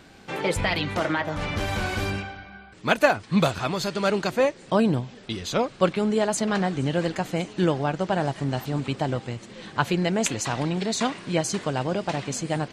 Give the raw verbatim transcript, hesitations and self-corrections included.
Estar informado. Marta, ¿bajamos a tomar un café? Hoy no. ¿Y eso? Porque un día a la semana el dinero del café lo guardo para la Fundación Pita López. A fin de mes les hago un ingreso y así colaboro para que sigan